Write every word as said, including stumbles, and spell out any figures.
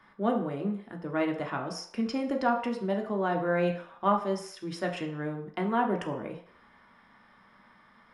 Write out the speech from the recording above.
One wing, at the right of the house, contained the doctor's medical library, office, reception room, and laboratory.